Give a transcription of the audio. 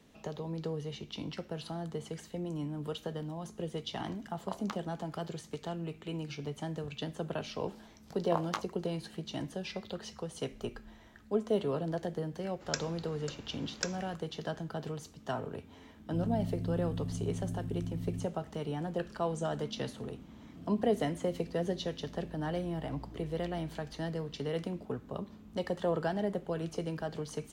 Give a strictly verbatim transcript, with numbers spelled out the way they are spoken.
două mii douăzeci și cinci, o persoană de sex feminin în vârstă de nouăsprezece ani a fost internată în cadrul Spitalului Clinic Județean de Urgență Brașov cu diagnosticul de insuficiență șoc toxicoseptic. Ulterior, în data de întâi octombrie două mii douăzeci și cinci, tânăra a decedat în cadrul spitalului. În urma efectuării autopsiei s-a stabilit infecția bacteriană drept cauza a decesului. În prezent se efectuează cercetări penale in rem cu privire la infracțiunea de ucidere din culpă de către organele de poliție din cadrul secției